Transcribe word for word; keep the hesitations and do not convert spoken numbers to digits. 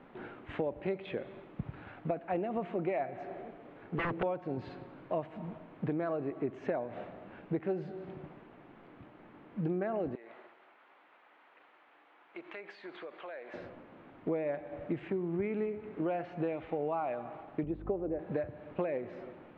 for a picture. But I never forget the importance of the melody itself, because the melody, it takes you to a place where if you really rest there for a while, you discover that that place